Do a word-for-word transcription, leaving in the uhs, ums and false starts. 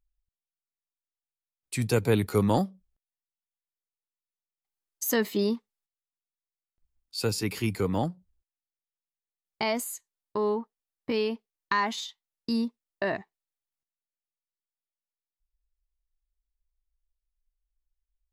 Tu t'appelles comment? Sophie. Ça s'écrit comment? S O P H I E.